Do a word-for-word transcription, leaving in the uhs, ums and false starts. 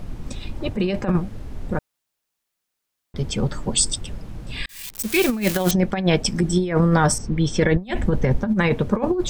И при этом вот эти вот хвостики. Теперь мы должны понять, где у нас бисера нет. Вот это, на эту проволочку.